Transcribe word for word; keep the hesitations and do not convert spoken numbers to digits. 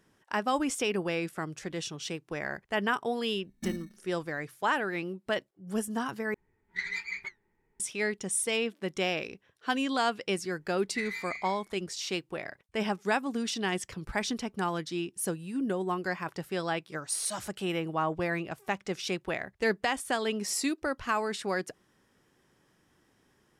I've always stayed away from traditional shapewear that not only didn't feel very flattering, but was not very here to save the day. Honeylove is your go-to for all things shapewear. They have revolutionized compression technology, so you no longer have to feel like you're suffocating while wearing effective shapewear. Their best-selling Super Power Shorts